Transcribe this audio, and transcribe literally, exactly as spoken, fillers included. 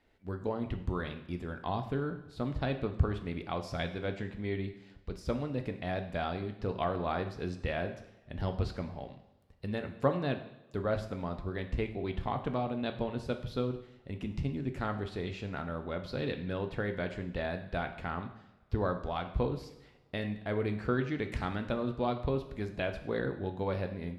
we're going to bring either an author, some type of person maybe outside the veteran community, but someone that can add value to our lives as dads and help us come home. And then from that, the rest of the month, we're going to take what we talked about in that bonus episode and continue the conversation on our website at military veteran dad dot com through our blog posts. And I would encourage you to comment on those blog posts, because that's where we'll go ahead and